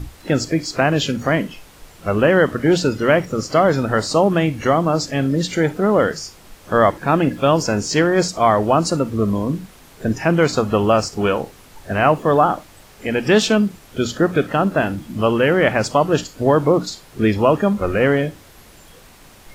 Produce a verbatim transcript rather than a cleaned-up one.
She can speak Spanish and French. Valeria produces, directs, and stars in her soulmate dramas and mystery thrillers. Her upcoming films and series are Once on a Blue Moon, Contenders of the Lust Will, and Hell for Love. In addition to scripted content, Valeria has published four books. Please welcome Valeria